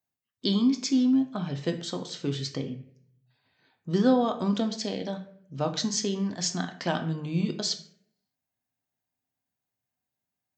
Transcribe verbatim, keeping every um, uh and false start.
En time og halvfems års fødselsdagen. Hvidovre Ungdomsteater Voksenscenen er snart klar med nye og